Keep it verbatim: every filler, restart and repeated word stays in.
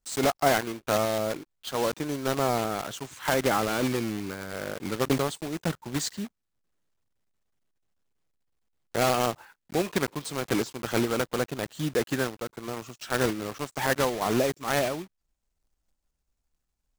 بس لا يعني انت شوقتني ان انا اشوف حاجه على الاقل ال- الراجل ده اسمه ايه، تاركوفسكي. آه، ممكن اكون سمعت الاسم ده خلي بالك، ولكن اكيد اكيد انا متاكد ان انا ما شفتش حاجه، لان لو شفت حاجه وعلقت معايا قوي.